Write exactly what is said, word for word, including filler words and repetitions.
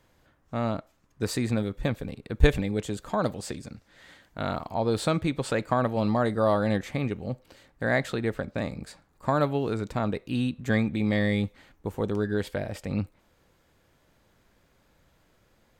uh, the season of Epiphany, Epiphany, which is carnival season. Uh, although some people say carnival and Mardi Gras are interchangeable, they're actually different things. Carnival is a time to eat, drink, be merry before the rigorous fasting.